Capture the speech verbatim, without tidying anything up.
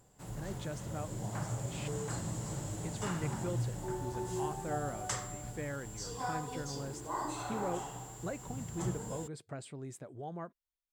and I just about lost my shit. It's from Nick Bilton, who's an author, a Vanity Fair and New York Times journalist. He wrote, Litecoin tweeted a bogus press release that Walmart